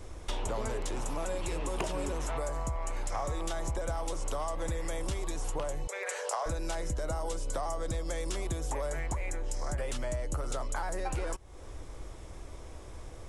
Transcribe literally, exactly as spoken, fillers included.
Don't let this money get between us, babe. All these nights that I was starving, it made me this way. All the nights that I was starving, it made me this way. They mad cause I'm out here getting